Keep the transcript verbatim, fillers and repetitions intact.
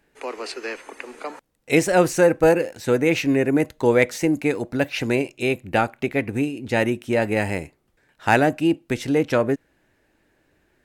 For Vasudhaiv Kutumbakam. इस अवसर पर स्वदेश निर्मित कोवैक्सिन के उपलक्ष्य में एक डाक टिकट भी जारी किया गया है। हालांकि पिछले चौबीस